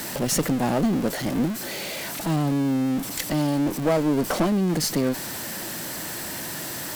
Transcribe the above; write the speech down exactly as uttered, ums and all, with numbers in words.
play second violin with him. Um, and while we were climbing the stairs,